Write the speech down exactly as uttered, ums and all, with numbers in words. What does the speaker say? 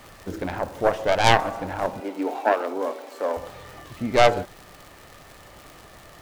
It's going to help flush that out, and it's going to help give you a harder look. So if you guys are